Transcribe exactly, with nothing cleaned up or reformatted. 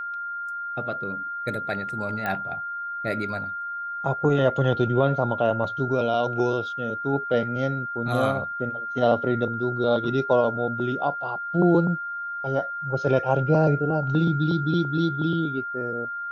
Apa tuh kedepannya tuh maunya apa? Kayak gimana? Aku ya punya tujuan sama kayak Mas juga lah. Goalsnya itu pengen punya Oh, financial freedom juga. Jadi kalau mau beli apapun, kayak nggak usah lihat harga gitu lah. Beli, beli, beli, beli, beli gitu.